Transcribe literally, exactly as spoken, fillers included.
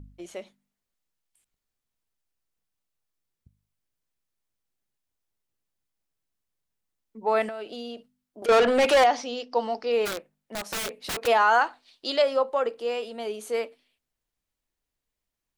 Dice. Bueno, y yo me quedé así como que, no sé, choqueada y le digo por qué y me dice,